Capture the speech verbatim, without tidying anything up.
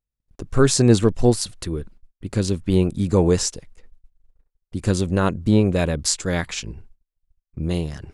The person is repulsive to it because of being egoistic, because of not being that abstraction, man.